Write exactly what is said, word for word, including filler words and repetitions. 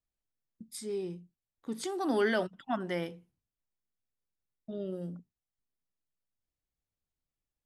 그치. 그 친구는 원래 엉뚱한데. 어.